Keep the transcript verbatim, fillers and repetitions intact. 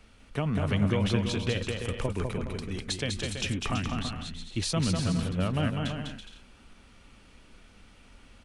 Gunn having got into debt for publican to the extent of two pounds, he summoned him for their amount.